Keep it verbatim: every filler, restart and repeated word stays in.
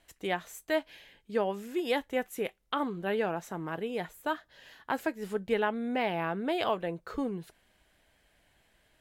häftigaste jag vet är att se andra göra samma resa. Att faktiskt få dela med mig av den kunskap